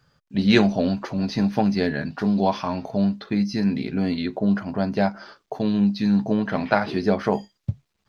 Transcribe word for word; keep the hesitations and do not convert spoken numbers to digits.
李应宏，重庆奉节人，中国航空推进理论与工程专家，空军工程大学教授。